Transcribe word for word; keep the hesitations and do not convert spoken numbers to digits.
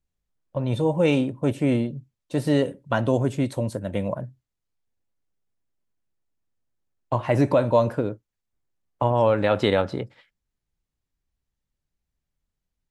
哦，你说会会去，就是蛮多会去冲绳那边玩。哦，还是观光客？哦，了解了解。